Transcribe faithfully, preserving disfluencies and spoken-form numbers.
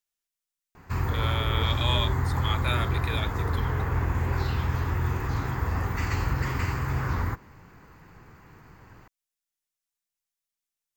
اه آه، سمعتها قبل كده على التيك توك.